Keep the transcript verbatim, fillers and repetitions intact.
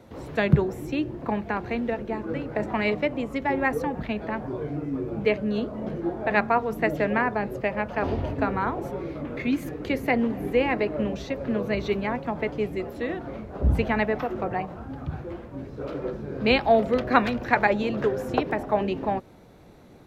C'est un dossier qu'on est en train de regarder parce qu'on avait fait des évaluations au printemps dernier par rapport au stationnement avant différents travaux qui commencent. Puis, ce que ça nous disait avec nos chiffres et nos ingénieurs qui ont fait les études, c'est qu'il n'y en avait pas de problème. Mais on veut quand même travailler le dossier parce qu'on est conscient.